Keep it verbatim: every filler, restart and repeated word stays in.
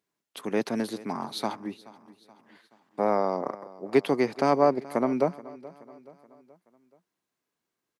ولقيتها نزلت مع صاحبي. ف... وجيت واجهتها بقى بالكلام ده.